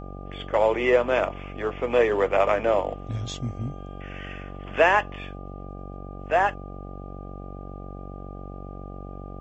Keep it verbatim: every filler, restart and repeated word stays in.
It's called E M F. You're familiar with that, I know. Yes. Mm-hmm. That, that